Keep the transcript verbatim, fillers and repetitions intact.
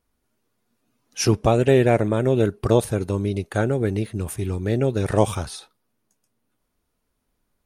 Su padre era hermano del prócer dominicano Benigno Filomeno de Rojas.